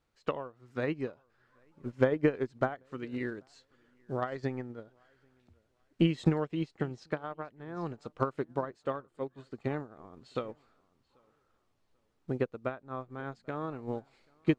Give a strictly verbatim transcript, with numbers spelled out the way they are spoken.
star Vega. Vega is back for the year. It's rising in the east-northeastern sky right now, and it's a perfect bright star to focus the camera on. So we get the Batinov mask on, and we'll get